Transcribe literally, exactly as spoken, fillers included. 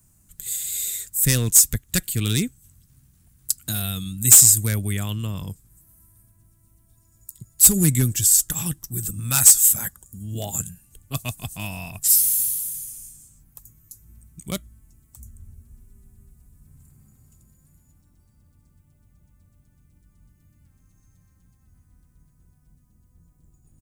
failed spectacularly. Um, this is where we are now. So we're going to start with Mass Effect one. What?